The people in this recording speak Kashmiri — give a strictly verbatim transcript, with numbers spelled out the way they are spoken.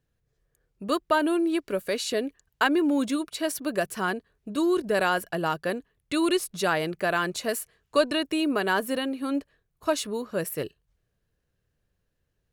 بہٕ پَنُن یہِ پروفیٚشن اَمہِ موٗجوٗب چھَس بہٕ گژھان دوٗر دراز علاقن ٹیوٗرِسٹ جاین کران چھَس قۄدرٔتی مَناظرن ہُنٛد خوشبوٗ حٲصِل۔